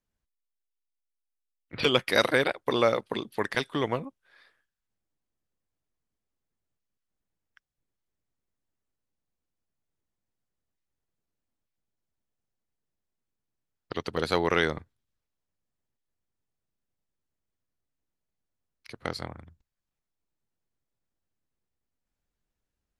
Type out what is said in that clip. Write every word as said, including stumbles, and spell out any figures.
De la carrera por la, por, por cálculo humano. Pero te parece aburrido. ¿Qué pasa, mano?